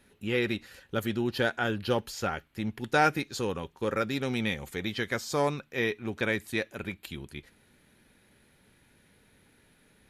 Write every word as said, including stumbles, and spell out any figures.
Ieri la fiducia al Jobs Act. Imputati sono Corradino Mineo, Felice Casson e Lucrezia Ricchiuti.